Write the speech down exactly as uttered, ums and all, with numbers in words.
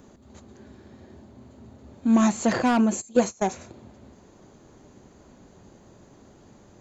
масса хамас yussef